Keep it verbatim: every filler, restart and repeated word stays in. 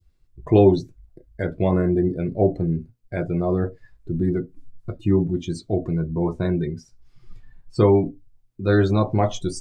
closed at one ending and open at another to be the a tube which is open at both endings. So there is not much to